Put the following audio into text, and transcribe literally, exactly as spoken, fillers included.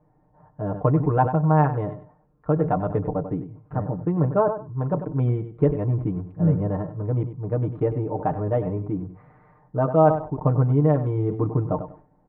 คนที่คุณรักมากๆเนี่ยเขาจะกลับมาเป็นปกติครับผมซึ่งมันก็มันก็มีเคสอย่างนั้นจริงๆอะไรเงี้ยนะฮะมันก็มีมันก็มีเคสมีโอกาสทำได้อย่างนั้นจริงๆแล้วก็คนคนนี้เนี่ยมีบุญคุณต่อ